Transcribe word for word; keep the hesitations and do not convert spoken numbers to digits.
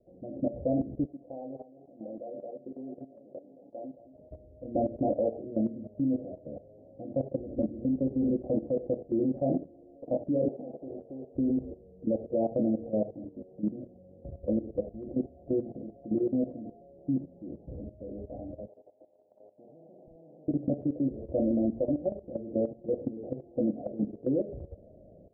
manchmal ganz physikalisch, manchmal ganz ausgewogen, ganz und manchmal auch in einer medizinischen Sache. Einfach, damit man die Hintergründe komplett verstehen kann. Auch hier ist es so schön, in der Sprache meines Herzens geschrieben, damit es auch wirklich schön und gelegen ist und tief geht und so ist einfach. Das ist natürlich dann in meinem Kontext, also das ist ein Text von dem eigenen Begriff.